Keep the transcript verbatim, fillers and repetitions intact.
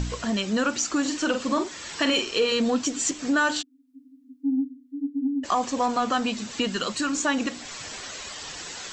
hani nöropsikoloji tarafının hani e, multidisipliner alt alanlardan bir biridir. Atıyorum sen gidip